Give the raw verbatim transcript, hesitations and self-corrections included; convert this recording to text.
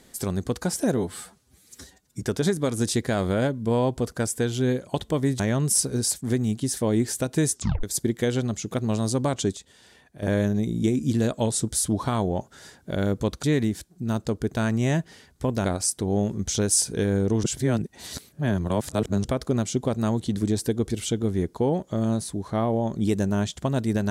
strony podcasterów. I to też jest bardzo ciekawe, bo podcasterzy odpowiadając wyniki swoich statystyk. W Spreakerze na przykład można zobaczyć, ile osób słuchało. Podkreślili na to pytanie podcastu przez różne w przypadku na przykład nauki dwudziestego pierwszego wieku słuchało jedenaście, ponad jedenaście